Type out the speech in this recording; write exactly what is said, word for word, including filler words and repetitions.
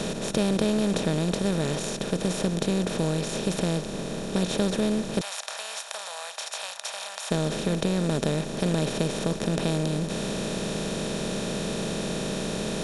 Standing and turning to the rest with a subdued voice, he said, "My children, it has pleased the Lord to take to himself your dear mother and my faithful companion.